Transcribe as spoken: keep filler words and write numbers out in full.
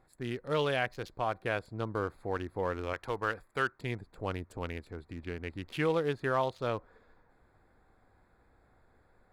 It's the Early Access Podcast number forty-four. It is October thirteenth, twenty twenty. It's host D J Nikki Chuehler is here also.